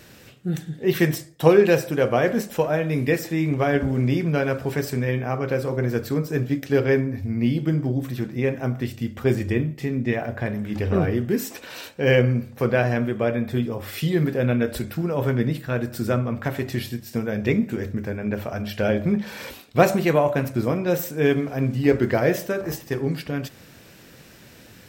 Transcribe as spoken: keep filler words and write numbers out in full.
Ich finde es toll, dass du dabei bist, vor allen Dingen deswegen, weil du neben deiner professionellen Arbeit als Organisationsentwicklerin nebenberuflich und ehrenamtlich die Präsidentin der Akademie drei bist. Ähm, von daher haben wir beide natürlich auch viel miteinander zu tun, auch wenn wir nicht gerade zusammen am Kaffeetisch sitzen und ein Denkduett miteinander veranstalten. Was mich aber auch ganz besonders ähm, an dir begeistert, ist der Umstand,